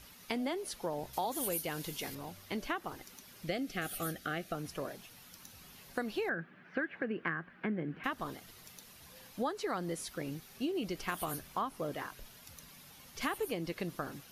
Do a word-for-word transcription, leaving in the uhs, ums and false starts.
and then scroll all the way down to General and tap on it. Then tap on iPhone storage. From here, search for the app and then tap on it. Once you're on this screen, you need to tap on Offload App. Tap again to confirm,